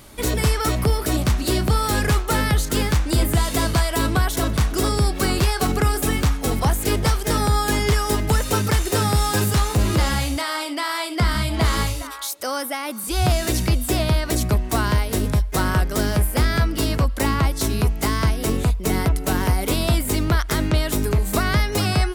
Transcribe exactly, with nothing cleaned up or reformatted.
Что за девочка, девочка, пай, по глазам его прочитай. На дворе зима, а между вами